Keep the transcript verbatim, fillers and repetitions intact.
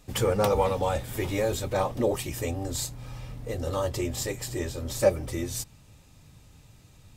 To another one of my videos about naughty things in the nineteen sixties and seventies.